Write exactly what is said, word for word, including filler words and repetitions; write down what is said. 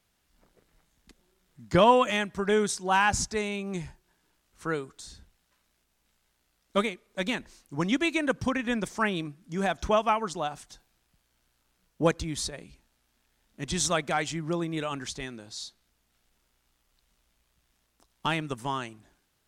Go and produce lasting fruit. Okay, again, when you begin to put it in the frame, you have twelve hours left. What do you say? And Jesus is like, guys, you really need to understand this. I am the vine.